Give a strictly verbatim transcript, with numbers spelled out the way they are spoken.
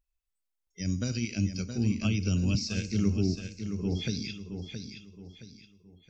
ينبغي أن تكون أيضا وسائله روحية.